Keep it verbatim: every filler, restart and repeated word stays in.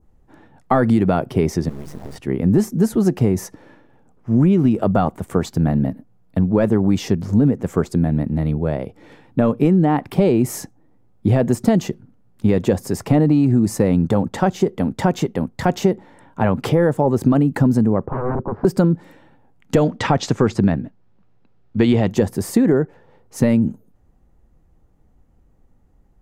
argued about cases in recent history. And this this was a case really about the First Amendment and whether we should limit the First Amendment in any way. Now, in that case, you had this tension. You had Justice Kennedy who was saying, don't touch it, don't touch it, don't touch it. I don't care if all this money comes into our political system. Don't touch the First Amendment. But you had Justice Souter saying,